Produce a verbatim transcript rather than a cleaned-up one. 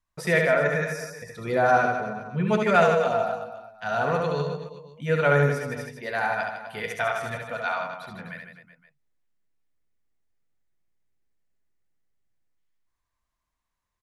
hacía que a veces estuviera como muy motivado a, a darlo todo y otra vez me sintiera que estaba siendo explotado, simplemente.